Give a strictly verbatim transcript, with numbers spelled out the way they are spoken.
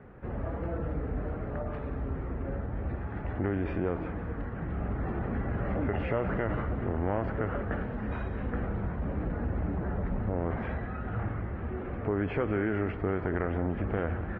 Люди сидят в перчатках, в масках. Вот. По Вичату вижу, что это граждане Китая.